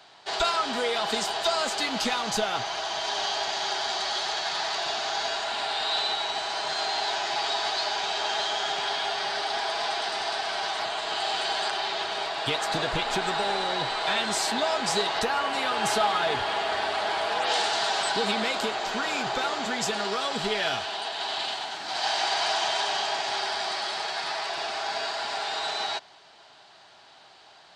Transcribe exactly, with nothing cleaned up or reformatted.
Boundary off his first encounter. Gets to the pitch of the ball and slugs it down the onside. Will he make it three boundaries in a row here?